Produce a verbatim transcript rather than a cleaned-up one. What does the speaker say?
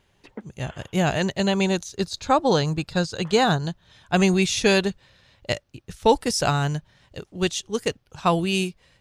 Yeah, yeah, and, and I mean, it's it's troubling because, again, I mean, we should focus on, which look at how we